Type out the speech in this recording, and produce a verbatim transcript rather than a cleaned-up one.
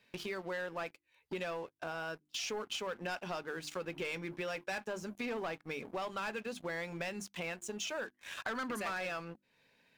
Here where, like, you know, uh, short, short nut huggers for the game, you'd be like, that doesn't feel like me. Well, neither does wearing men's pants and shirt. I remember exactly. my, um,